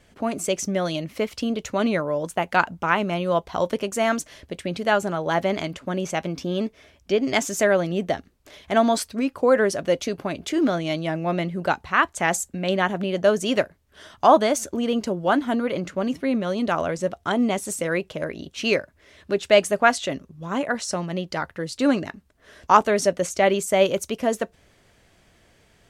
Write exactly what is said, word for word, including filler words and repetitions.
point six million fifteen to twenty-year-olds that got bimanual pelvic exams between two thousand eleven and twenty seventeen didn't necessarily need them. And almost three-quarters of the two point two million young women who got Pap tests may not have needed those either. All this leading to one hundred twenty-three million dollars of unnecessary care each year, which begs the question, why are so many doctors doing them? Authors of the study say it's because the